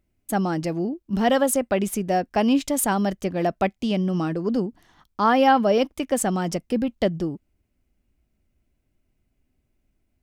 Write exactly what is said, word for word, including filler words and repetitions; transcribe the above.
ಸಮಾಜವು ಭರವಸೆಪಡಿಸಿದ ಕನಿಷ್ಠ ಸಾಮರ್ಥ್ಯಗಳ ಪಟ್ಟಿಯನ್ನು ಮಾಡುವುದು ಆಯಾ ವೈಯಕ್ತಿಕ ಸಮಾಜಕ್ಕೆ ಬಿಟ್ಟದ್ದು.